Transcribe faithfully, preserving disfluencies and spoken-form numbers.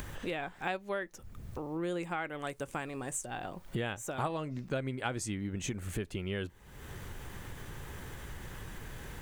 Yeah, I've worked really hard on like defining my style. Yeah. So how long? I mean, obviously you've been shooting for fifteen years.